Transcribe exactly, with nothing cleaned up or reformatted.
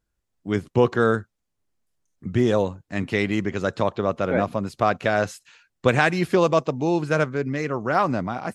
with Booker, Beal, and K D, because I talked about that right. enough on this podcast. But how do you feel about the moves that have been made around them? I, I